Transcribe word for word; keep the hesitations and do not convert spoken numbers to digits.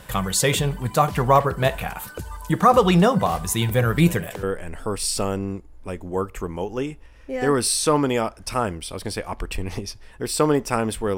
Conversation with Doctor Robert Metcalf. You probably know Bob as the inventor of Ethernet. And her son like worked remotely. Yeah. There was so many times, I was going to say opportunities. There's so many times where